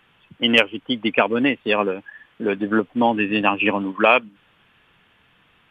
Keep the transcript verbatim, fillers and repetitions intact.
énergétique décarbonée, c'est-à-dire le, le développement des énergies renouvelables,